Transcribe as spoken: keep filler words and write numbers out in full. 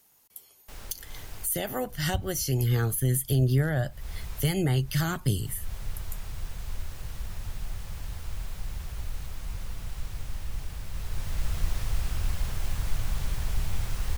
Several publishing houses in Europe then made copies.